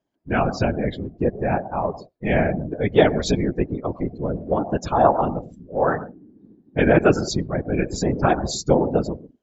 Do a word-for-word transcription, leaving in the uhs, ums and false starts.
Now it's time to actually get that out. And again, we're sitting here thinking, okay, do I want the tile on the floor? And that doesn't seem right, but at the same time, the stone doesn't